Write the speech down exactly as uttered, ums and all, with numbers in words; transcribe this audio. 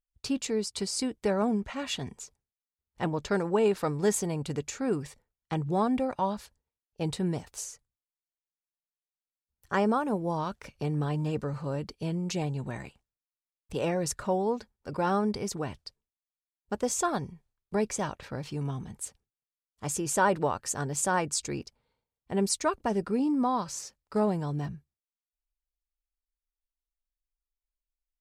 teachers to suit their own passions, and will turn away from listening to the truth and wander off into myths. I am on a walk in my neighborhood in January. The air is cold, the ground is wet, but the sun breaks out for a few moments. I see sidewalks on a side street, and am struck by the green moss growing on them.